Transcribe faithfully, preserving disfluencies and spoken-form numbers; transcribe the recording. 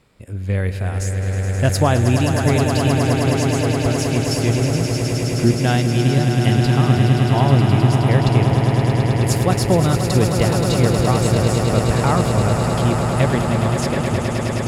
Very fast. That's why leading creative teams like BuzzFeed Studios, Group nine Media, and Time all use Airtable. It's flexible enough to adapt to your process, but powerful enough to keep everything on schedule.